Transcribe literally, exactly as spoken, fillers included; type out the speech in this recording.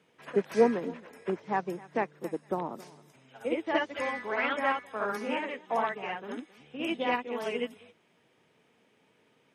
this woman is having sex with a dog. His testicles ground out firm. He had his orgasm. He ejaculated.